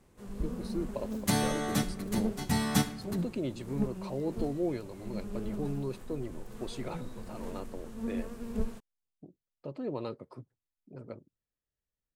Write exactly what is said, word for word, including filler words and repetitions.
よくスーパーとかってあるんですけど、その時に自分が買おうと思うようなものがやっぱ日本の人にも欲しがるのだろうなと思って、例えばなんかくなんか